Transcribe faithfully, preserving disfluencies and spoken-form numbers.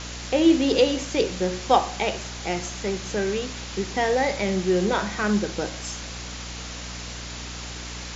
A V A said the fob acts as sensory repellent and will not harm the birds.